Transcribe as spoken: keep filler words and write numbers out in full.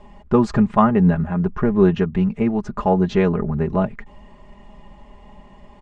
Those confined in them have the privilege of being able to call the jailer when they like.